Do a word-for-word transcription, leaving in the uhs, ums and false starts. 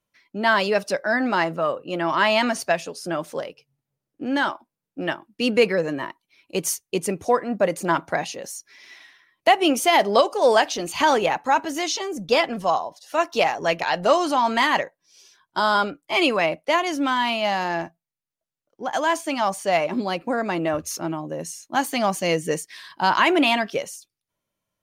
Nah, you have to earn my vote. You know, I am a special snowflake. No, no, be bigger than that. It's, it's important, but it's not precious. That being said, local elections, hell yeah. Propositions, get involved. Fuck yeah. Like uh, those all matter. Um, anyway, that is my, uh, l- last thing I'll say. I'm like, where are my notes on all this? Last thing I'll say is this. Uh, I'm an anarchist.